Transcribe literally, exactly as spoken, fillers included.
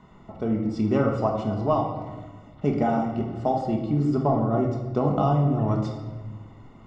Up there you can see their reflection as well. Hey guy, getting falsely accused is a bummer, right? Don't I know it?